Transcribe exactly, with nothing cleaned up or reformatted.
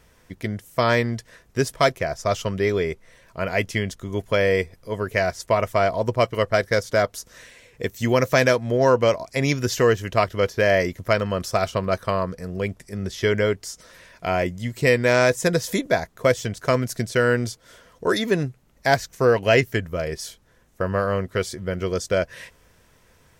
You can find this podcast, Slash Film Daily, on iTunes, Google Play, Overcast, Spotify, all the popular podcast apps. If you want to find out more about any of the stories we talked about today, you can find them on slash film dot com and linked in the show notes. Uh, you can uh, send us feedback, questions, comments, concerns, or even ask for life advice from our own Chris Evangelista.